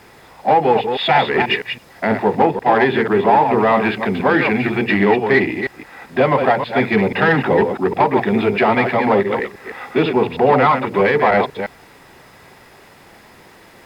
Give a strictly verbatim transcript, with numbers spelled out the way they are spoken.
Almost savage, and for both parties it revolved around his conversion to the G O P. Democrats think him a turncoat, Republicans a Johnny-come-lately. This was borne out today by a